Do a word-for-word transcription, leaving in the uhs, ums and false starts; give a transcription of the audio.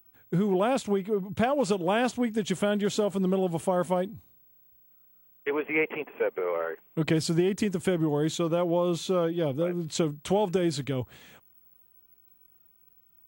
who last week, Pat, was it last week that you found yourself in the middle of a firefight? It was the eighteenth of February. Okay, so the eighteenth of February, so that was, uh, yeah, that, so twelve days ago.